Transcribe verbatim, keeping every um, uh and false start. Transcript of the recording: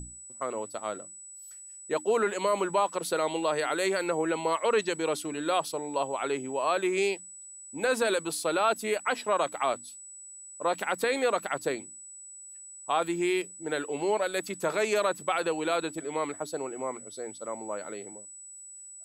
سبحانه وتعالى. يقول الإمام الباقر سلام الله عليه أنه لما عرج برسول الله صلى الله عليه وآله نزل بالصلاة عشر ركعات، ركعتين ركعتين. هذه من الأمور التي تغيرت بعد ولادة الإمام الحسن والإمام الحسين سلام الله عليهما.